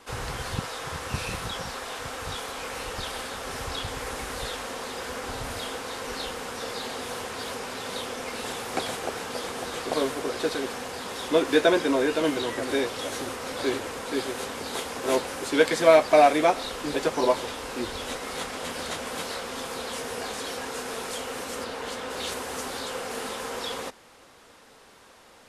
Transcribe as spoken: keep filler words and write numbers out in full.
No, directamente no, directamente no, que esté así. Sí, sí, sí. No, si ves que se va para arriba, le echas por abajo. Sí.